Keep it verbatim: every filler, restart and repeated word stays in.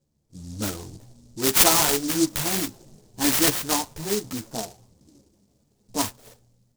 No. Reply, you pay, as if not paid before. But